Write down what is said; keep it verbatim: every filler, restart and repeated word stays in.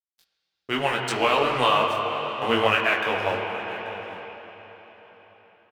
We want to dwell in love, and we want to echo hope.